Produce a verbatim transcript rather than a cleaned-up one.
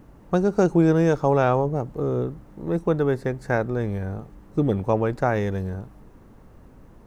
มันก็เคยคุยกันเรื่องกับเขาแล้วว่าแบบเออไม่ควรจะไปเช็คแชทอะไรเงี้ยคือเหมือนความไว้ใจอะไรเงี้ย